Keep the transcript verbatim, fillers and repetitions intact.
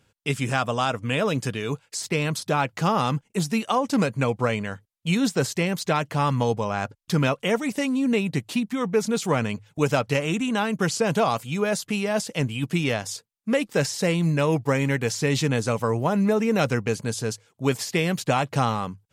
If you have a lot of mailing to do, Stamps dot com is the ultimate no-brainer. Use the Stamps dot com mobile app to mail everything you need to keep your business running with up to eighty-nine percent off U S P S and U P S. Make the same no-brainer decision as over one million other businesses with Stamps dot com.